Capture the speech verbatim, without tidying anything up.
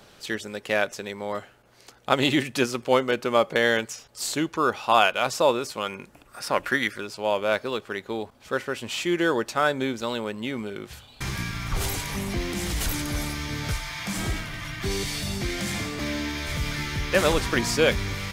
It's yours and the cat's anymore. I'm a huge disappointment to my parents. Super hot. I saw this one. I saw a preview for this a while back. It looked pretty cool. First person shooter where time moves only when you move. Damn, that looks pretty sick.